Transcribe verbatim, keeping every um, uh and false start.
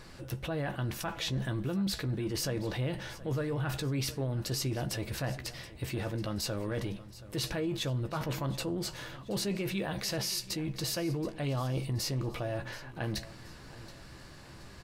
The player and faction emblems can be disabled here, although you'll have to respawn to see that take effect, if you haven't done so already. This page on the Battlefront tools also gives you access to disable A I in single player and